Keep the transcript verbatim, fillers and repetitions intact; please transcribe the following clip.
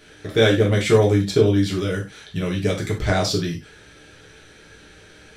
Like that, you got to make sure all the utilities are there. You know, you got the capacity.